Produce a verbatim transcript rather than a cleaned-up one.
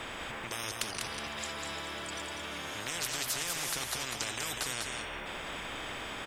Баатур. Между тем, как он далеко